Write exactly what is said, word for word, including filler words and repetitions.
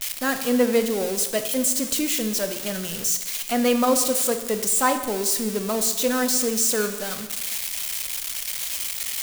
Not individuals, but institutions are the enemies, and they most afflict the disciples who the most generously serve them.